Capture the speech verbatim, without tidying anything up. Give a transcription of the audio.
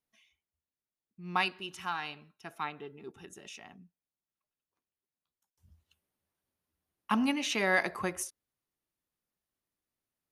might be time to find a new position. I'm going to share a quick story